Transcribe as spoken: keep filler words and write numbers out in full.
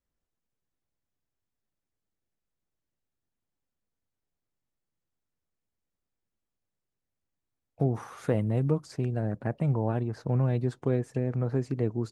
Uf, en Xbox sí, la verdad tengo varios. Uno de ellos puede ser, no sé si le gusta.